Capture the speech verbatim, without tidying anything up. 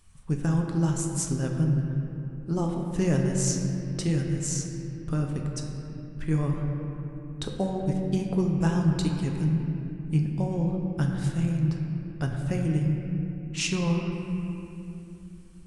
Without lust's leaven, love fearless, tearless, perfect, pure, to all with equal bounty given, in all unfeigned, unfailing, sure.